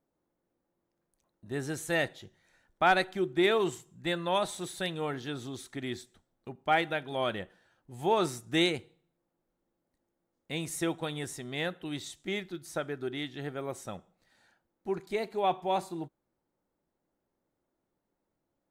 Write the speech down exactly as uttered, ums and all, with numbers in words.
dezessete. Para que o Deus de nosso Senhor Jesus Cristo, o Pai da glória, vos dê em seu conhecimento o espírito de sabedoria e de revelação. Por que que o apóstolo